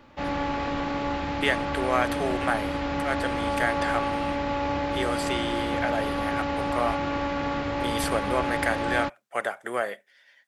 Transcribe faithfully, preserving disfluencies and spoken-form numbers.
เปลี่ยนตัวทูใหม่ก็จะมีการทำ พี โอ ซี อะไรอย่างเงี้ยครับผมก็มีส่วนร่วมในการเลือก Product ด้วย